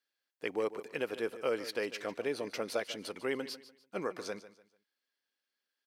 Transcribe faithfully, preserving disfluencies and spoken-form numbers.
They work with innovative early-stage companies on transactions and agreements and represent